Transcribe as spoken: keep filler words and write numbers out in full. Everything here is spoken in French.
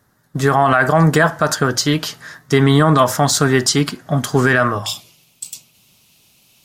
Durant la Grande Guerre patriotique, des millions d'enfants soviétiques ont trouvé la mort.